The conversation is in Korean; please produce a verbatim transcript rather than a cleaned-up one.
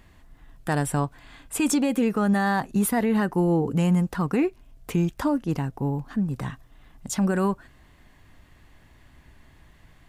따라서 새집에 들거나 이사를 하고 내는 턱을 들턱이라고 합니다. 참고로